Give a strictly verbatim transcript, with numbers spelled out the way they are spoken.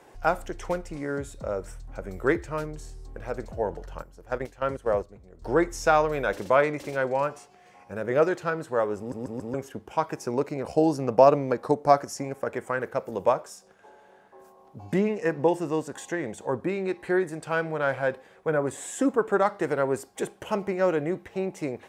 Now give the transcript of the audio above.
After twenty years of having great times and having horrible times, of having times where I was making a great salary and I could buy anything I want, and having other times where I was looking through pockets and looking at holes in the bottom of my coat pocket, seeing if I could find a couple of bucks, being at both of those extremes, or being at periods in time when I had, when I was super productive and I was just pumping out a new painting